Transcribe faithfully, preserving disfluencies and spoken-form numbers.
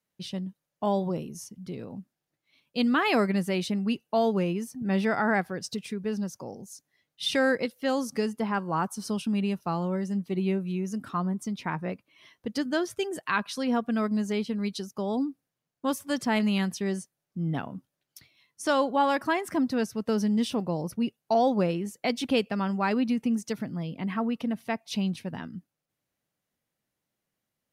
always do. In my organization, we always measure our efforts to true business goals. Sure, it feels good to have lots of social media followers and video views and comments and traffic, but do those things actually help an organization reach its goal? Most of the time, the answer is no. So while our clients come to us with those initial goals, we always educate them on why we do things differently and how we can affect change for them.